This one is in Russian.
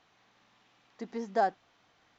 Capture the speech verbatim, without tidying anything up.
ты пиздатый